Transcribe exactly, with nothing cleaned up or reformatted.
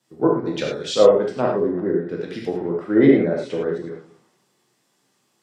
work with each other. So it's not really weird that the people who are creating that story would